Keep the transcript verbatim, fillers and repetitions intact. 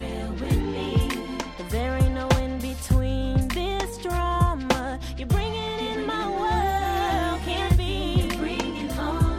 Bear with me. There ain't no in between this drama. You're bringing in my world. Can't be. You're bringing on